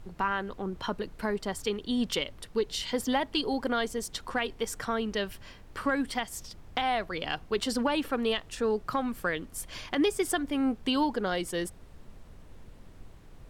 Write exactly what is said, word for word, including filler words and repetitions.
ban on public protest in Egypt, which has led the organisers to create this kind of protest area, which is away from the actual conference. And this is something the organisers